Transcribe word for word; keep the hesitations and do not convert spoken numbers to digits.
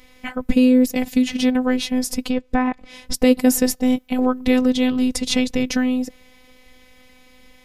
our peers and future generations to give back, stay consistent, and work diligently to chase their dreams.